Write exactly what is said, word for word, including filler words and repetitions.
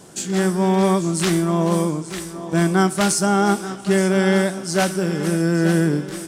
بغزی رو به نفسم گره زده